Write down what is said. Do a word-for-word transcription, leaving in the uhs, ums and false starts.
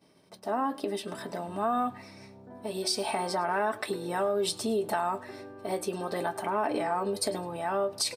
كيفاش مخدومة، هي شي حاجة راقية وجديدة، هذه موديلات رائعة متنوعة